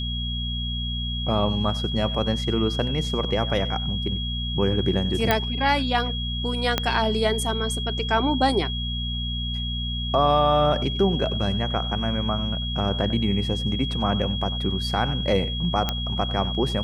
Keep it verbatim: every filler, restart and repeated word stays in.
Mmm, maksudnya potensi lulusan ini seperti apa ya, Kak? Mungkin boleh lebih lanjutin? Kira-kira yang punya keahlian sama seperti kamu banyak? Uh, itu nggak banyak Kak, karena memang uh, tadi di Indonesia sendiri cuma ada empat jurusan, eh empat empat kampus yang